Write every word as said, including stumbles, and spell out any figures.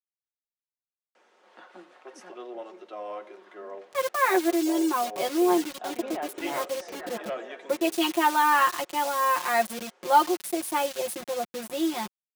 What's the little one of the dog and the girl? Árvore normal. Eu não lembro de onde que é árvore. Porque tinha aquela, aquela árvore. Logo que você saía assim pela cozinha,